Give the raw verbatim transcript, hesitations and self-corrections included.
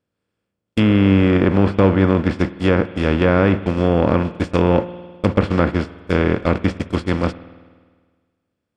Y hemos estado viendo desde aquí y allá y cómo han utilizado a personajes eh, artísticos y demás.